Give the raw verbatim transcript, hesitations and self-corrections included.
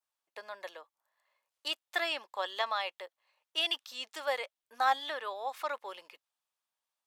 കിട്ടുന്നുണ്ടല്ലോ. ഇത്രയും കൊല്ലമായിട്ട് എനിക്ക് ഇതുവരെ നല്ലൊരു ഓഫർ പോലും കിട്ടി